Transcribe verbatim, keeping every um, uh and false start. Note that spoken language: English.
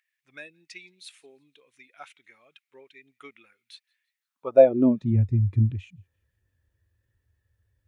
The men teams formed of the afterguard brought in good loads, but they are not yet in condition.